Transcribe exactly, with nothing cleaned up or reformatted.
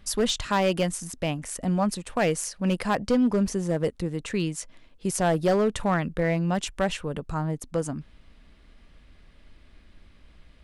swished high against its banks, and once or twice, when he caught dim glimpses of it through the trees, he saw a yellow torrent bearing much brushwood upon its bosom.